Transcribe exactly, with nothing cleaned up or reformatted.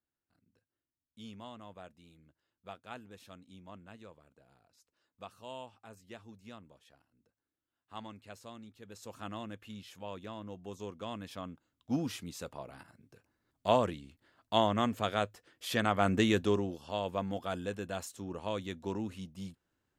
ایمان آوردیم و قلبشان ایمان نیاورده است و خواه از یهودیان باشند، همان کسانی که به سخنان پیشوایان و بزرگانشان گوش می سپارند. آری آنان فقط شنونده دروغها و مقلد دستورهای گروهی دیگر